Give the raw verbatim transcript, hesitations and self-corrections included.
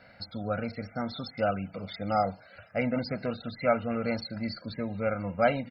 sua reinserção social e profissional. Ainda no setor social, João Lourenço disse que o seu governo vai